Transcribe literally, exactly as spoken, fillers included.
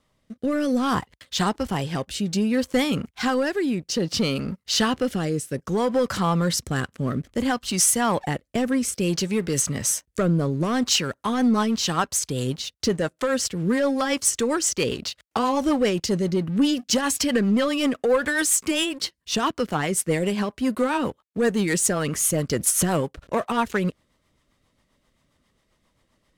or a lot, Shopify helps you do your thing, however you cha-ching. Shopify is the global commerce platform that helps you sell at every stage of your business. From the launch your online shop stage to the first real-life store stage, all the way to the did we just hit a million orders stage. Shopify's there to help you grow. Whether you're selling scented soap or offering